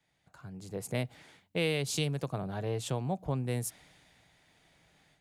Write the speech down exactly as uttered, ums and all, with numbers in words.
感じですね。えー シーエム とかのナレーションもコンデンス